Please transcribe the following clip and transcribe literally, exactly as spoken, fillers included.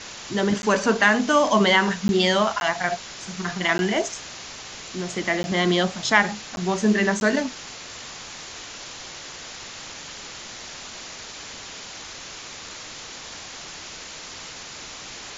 no me esfuerzo tanto o me da más miedo agarrar cosas más grandes. No sé, tal vez me da miedo fallar. ¿Vos entrenás solo?